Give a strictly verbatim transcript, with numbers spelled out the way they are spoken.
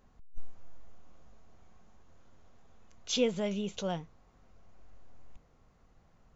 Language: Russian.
че зависла